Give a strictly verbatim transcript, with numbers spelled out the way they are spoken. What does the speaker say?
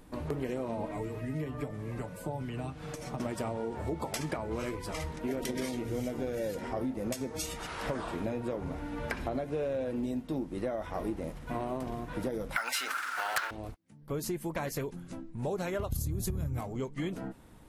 嘅呢個牛肉丸嘅用肉方面啦，係咪就好講究嘅咧？其實一個就是你說那個好一點，那個透水那個肉嘛，它那個粘度比較好一點，哦、啊，比較有彈性。哦，據師傅介紹，唔好睇一粒少少嘅牛肉丸，